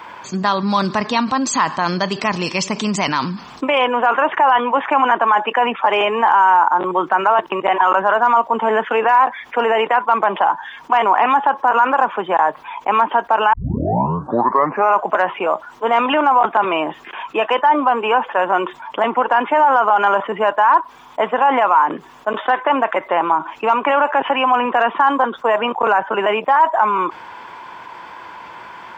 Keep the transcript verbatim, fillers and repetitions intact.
del món. Per què han pensat en dedicar-li aquesta quinzena? Bé, nosaltres cada any busquem una temàtica diferent eh, envoltant de la quinzena. Aleshores, amb el Consell de Solidar, Solidaritat vam pensar, bueno, hem estat parlant de refugiats, hem estat parlant de l'importància de la cooperació, donem-li una volta més. I aquest any vam dir, ostres, doncs, la importància de la dona a la societat és rellevant. Doncs tractem d'aquest tema. I vam creure que seria molt interessant doncs, poder vincular solidaritat amb